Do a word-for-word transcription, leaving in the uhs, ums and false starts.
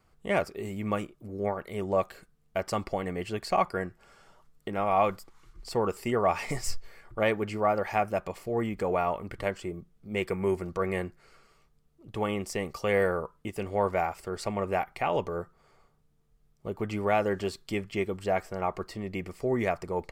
yeah, you might warrant a look at some point in Major League Soccer. And, you know, I would sort of theorize, right? Would you rather have that before you go out and potentially make a move and bring in Dwayne Saint Clair, Ethan Horvath, or someone of that caliber? Like, would you rather just give Jacob Jackson an opportunity before you have to go